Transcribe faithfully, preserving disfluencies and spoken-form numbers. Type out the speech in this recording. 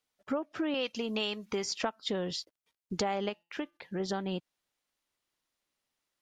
appropriately named these structures dielectric resonators.